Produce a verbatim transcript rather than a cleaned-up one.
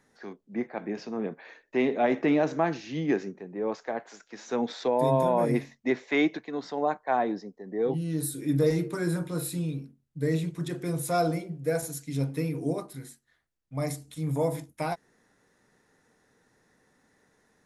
De cabeça eu não lembro. Tem, aí tem as magias, entendeu? As cartas que são só defeito, que não são lacaios, entendeu? Isso. E daí, por exemplo, assim, daí a gente podia pensar, além dessas que já tem, outras, mas que envolve